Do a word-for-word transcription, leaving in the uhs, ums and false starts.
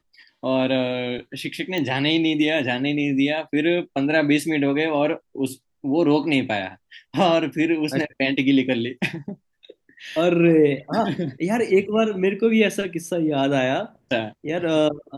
और अ, शिक्षक ने जाने ही नहीं दिया, जाने ही नहीं दिया। फिर पंद्रह बीस मिनट हो गए और उस वो रोक नहीं पाया, और फिर उसने अच्छा। पैंट गीली कर ली। अरे हाँ यार, एक बार मेरे को भी ऐसा किस्सा याद आया। यार,